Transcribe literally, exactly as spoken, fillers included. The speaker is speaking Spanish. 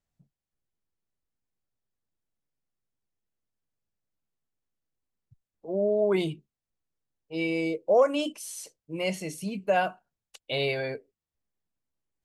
Uy, eh, Onyx necesita eh,